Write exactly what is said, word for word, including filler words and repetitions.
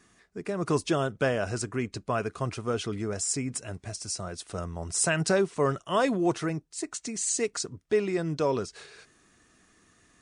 The chemicals giant Bayer has agreed to buy the controversial U S seeds and pesticides firm Monsanto for an eye-watering sixty-six billion dollars.